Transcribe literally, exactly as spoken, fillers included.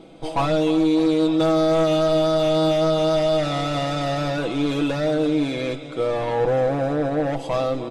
أوحينا إليك روحا